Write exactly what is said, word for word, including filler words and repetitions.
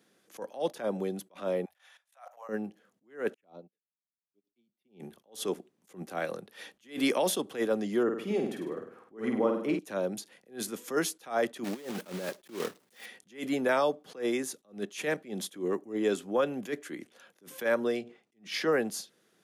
for all-time wins behind Thatwarn Weerachant with eighteen, also from Thailand. J D also played on the European Tour, where he won eight times and is the first Thai to win on that tour. J D now plays on the Champions Tour, where he has one victory, the Family Insurance